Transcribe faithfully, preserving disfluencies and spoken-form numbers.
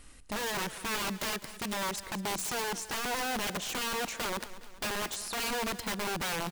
Three or four dark figures could be seen standing by the shorn trunk on which swung the Tevin bow.